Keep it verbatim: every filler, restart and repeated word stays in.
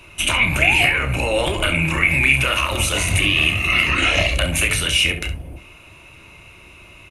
Don't be here, Paul, and bring me the house's deed. And fix the ship.